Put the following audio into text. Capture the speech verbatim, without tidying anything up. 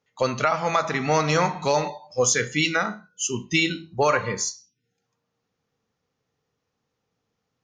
contrajo matrimonio con Josefina Sutil Borges.